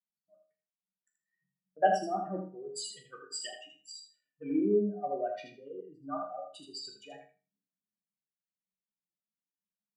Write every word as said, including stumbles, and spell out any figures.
But that's not how courts interpret statutes. The meaning of election day is not up to the subjective.